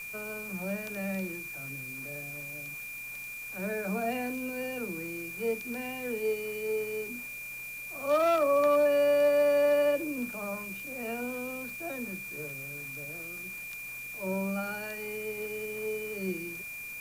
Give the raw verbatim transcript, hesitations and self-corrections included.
when are you coming back? Or when will we get married? Oh, when conch shells turn to silver bells, oh, life